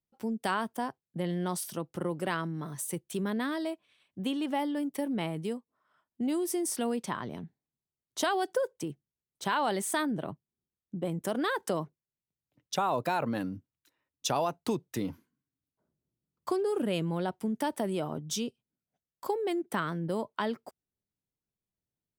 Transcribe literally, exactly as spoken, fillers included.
puntata del nostro programma settimanale di livello intermedio News in Slow Italian. Ciao a tutti! Ciao Alessandro! Bentornato! Ciao Carmen! Ciao a tutti! Condurremo la puntata di oggi commentando alcuni